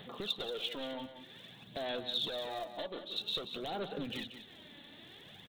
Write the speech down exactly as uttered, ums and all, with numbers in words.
crystal as strong as uh, others. So Lattice Energy